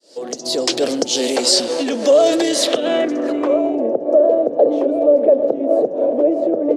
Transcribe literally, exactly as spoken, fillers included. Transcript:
Улетел первым же рейсом. Любовь без памяти, а чувства как птицы.